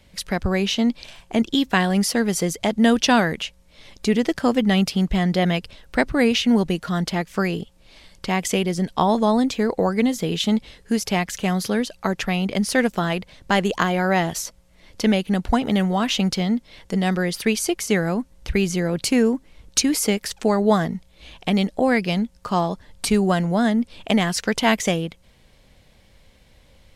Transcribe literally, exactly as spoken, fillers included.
preparation, and e-filing services at no charge. Due to the COVID nineteen pandemic, preparation will be contact-free. TaxAid is an all-volunteer organization whose tax counselors are trained and certified by the I R S. To make an appointment in Washington, the number is three six zero, three zero two, two six four one, and in Oregon, call two one one and ask for TaxAid.